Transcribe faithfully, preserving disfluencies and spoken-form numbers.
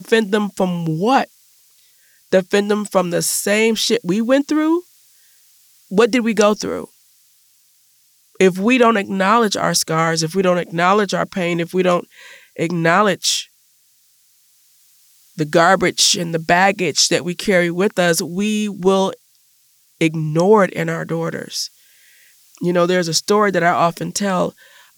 Defend them from what? Defend them from the same shit we went through? What did we go through? If we don't acknowledge our scars, if we don't acknowledge our pain, if we don't acknowledge the garbage and the baggage that we carry with us, we will ignore it in our daughters. You know, there's a story that I often tell